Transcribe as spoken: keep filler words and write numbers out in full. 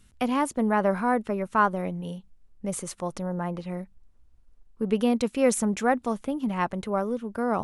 "It has been rather hard for your father and me," Missus Fulton reminded her. "We began to fear some dreadful thing had happened to our little girl.